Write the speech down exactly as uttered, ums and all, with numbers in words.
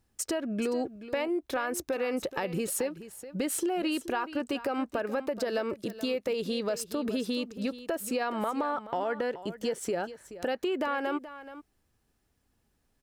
mister glue pen transparent adhesive, Bisleri प्राकृतिकं पर्वतजलम् इत्येतैः वस्तुभिः युक्तस्य मम आर्डर् इत्यस्य प्रतिदानं